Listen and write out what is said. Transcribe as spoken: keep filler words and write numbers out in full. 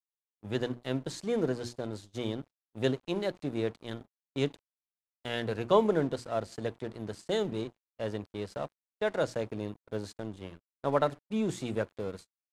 with an ampicillin resistance gene will inactivate in it, and recombinants are selected in the same way as in case of tetracycline resistant gene. Now, what are P U C vectors?